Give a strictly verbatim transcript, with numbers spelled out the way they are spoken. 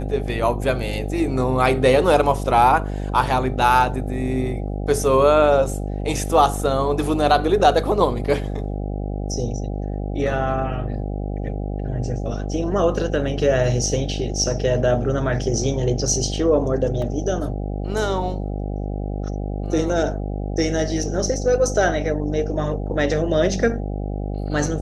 T V, obviamente. Não, a ideia não era mostrar a realidade de pessoas em situação de vulnerabilidade econômica. Sim, sim. E a... Ia falar. Tem uma outra também que é recente, só que é da Bruna Marquezine ali. Tu assistiu O Amor da Minha Vida ou não? Não. Tem na, tem na Disney. Não sei se tu vai gostar, né? Que é meio que uma comédia romântica, mas no